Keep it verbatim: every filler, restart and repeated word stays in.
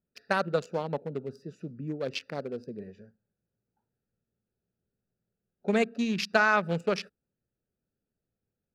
estado da sua alma quando você subiu a escada dessa igreja? Como é que estavam suas